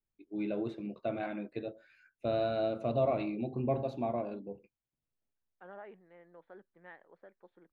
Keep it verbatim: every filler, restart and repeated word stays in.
ويلوثوا المجتمع يعني وكده. ف... فده رأيي، ممكن برضه اسمع رأيك برضه. انا رايي ان إن وسائل الاجتماع وسائل التواصل